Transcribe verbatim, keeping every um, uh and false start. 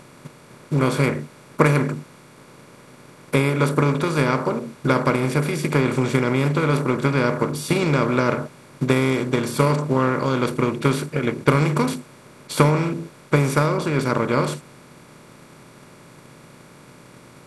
No sé, por ejemplo, eh, los productos de Apple, la apariencia física y el funcionamiento de los productos de Apple, sin hablar de, del software o de los productos electrónicos, son pensados y desarrollados